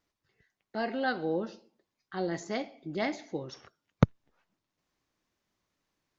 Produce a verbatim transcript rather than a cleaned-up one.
Per l'agost, a les set ja és fosc.